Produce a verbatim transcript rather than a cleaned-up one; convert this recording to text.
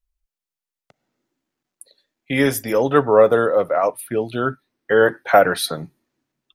He is the older brother of outfielder Eric Patterson.